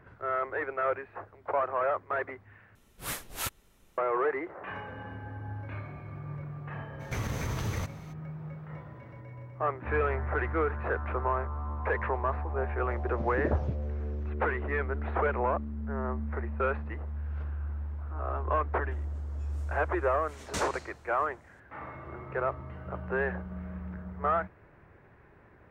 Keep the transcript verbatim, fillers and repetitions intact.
um, even though it is I'm quite high up, maybe already. I'm feeling pretty good, except for my pectoral muscles. They're feeling a bit of wear. It's pretty humid, sweat a lot, um, pretty thirsty. Um, I'm pretty happy though, and just want to get going and get up up there. Mark?